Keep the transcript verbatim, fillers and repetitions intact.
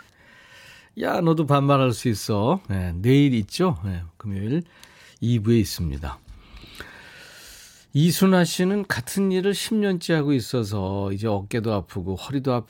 야, 너도 반말할 수 있어. 네, 내일 있죠? 네, 금요일 이 부에 있습니다. 이순아 씨는 같은 일을 십 년째 하고 있어서 이제 어깨도 아프고 허리도